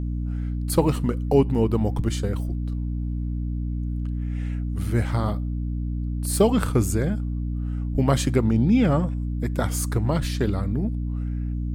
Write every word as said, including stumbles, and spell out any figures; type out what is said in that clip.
צורך מאוד מאוד עמוק בשייכות. והצורך הזה הוא מה שגם מניע את ההסכמה שלנו